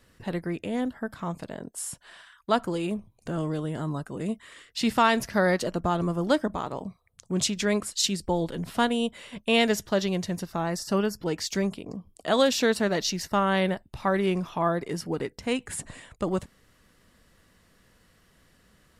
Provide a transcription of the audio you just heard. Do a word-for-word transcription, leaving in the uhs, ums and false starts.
pedigree, and her confidence. Luckily, though really unluckily, she finds courage at the bottom of a liquor bottle. When she drinks, she's bold and funny, and as pledging intensifies, so does Blake's drinking. Ella assures her that she's fine, partying hard is what it takes, but with